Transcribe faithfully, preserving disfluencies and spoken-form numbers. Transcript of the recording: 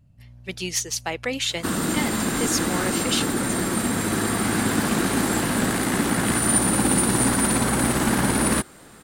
reduces vibration, and is more efficient.